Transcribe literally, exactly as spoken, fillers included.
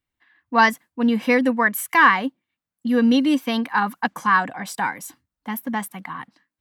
was when you hear the word sky, you immediately think of a cloud or stars. That's the best I got.